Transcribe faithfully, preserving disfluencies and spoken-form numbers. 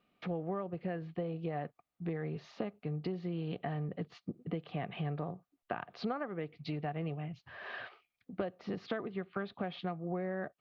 to a whirl because they get very sick and dizzy, and it's they can't handle that. So not everybody can do that anyways. But to start with your first question of where